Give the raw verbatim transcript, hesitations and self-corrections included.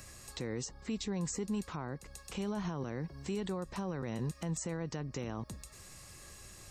featuring Sydney Park, Kayla Heller, Theodore Pellerin, and Sarah Dugdale.